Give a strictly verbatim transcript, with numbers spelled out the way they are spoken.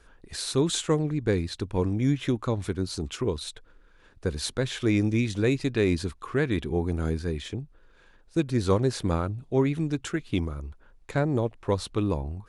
is so strongly based upon mutual confidence and trust that especially in these later days of credit organization, the dishonest man or even the tricky man cannot prosper long